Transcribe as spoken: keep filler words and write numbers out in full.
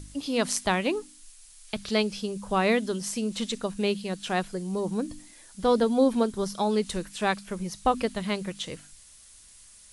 Thinking of starting? At length he inquired, on seeing Chichikov making a trifling movement, though the movement was only to extract from his pocket a handkerchief.